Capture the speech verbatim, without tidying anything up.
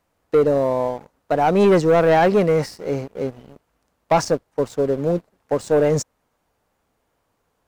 pero para mí ayudarle a alguien es, es, es pasa por sobre, por sobre